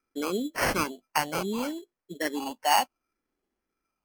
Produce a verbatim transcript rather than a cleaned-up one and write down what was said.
són anèmia i debilitat.